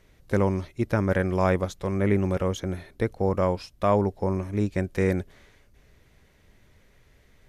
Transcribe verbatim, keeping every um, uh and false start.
Telon Itämeren laivaston nelinumeroisen dekoodaustaulukon liikenteen